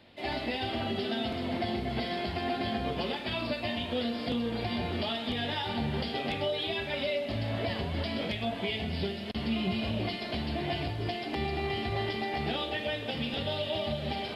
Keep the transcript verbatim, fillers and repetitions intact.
Por la causa que mi corazón fallará, lo mismo ya callé, lo mismo pienso en ti. No te cuento mi dolor,